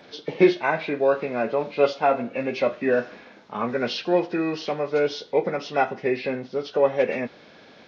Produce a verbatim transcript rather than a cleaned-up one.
is actually working. I don't just have an image up here. I'm going to scroll through some of this, open up some applications. Let's go ahead and